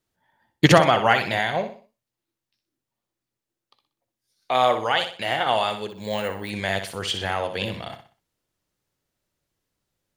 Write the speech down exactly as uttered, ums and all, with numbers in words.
You're talking about right now? Uh, right now, I would want a rematch versus Alabama.